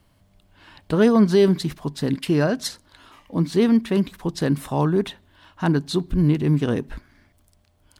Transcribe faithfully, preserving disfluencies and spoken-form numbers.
dreiundsiebzig Prozent Kerls und siebenundzwanzig Prozent Fraulüt haben Suppen nicht im Greb.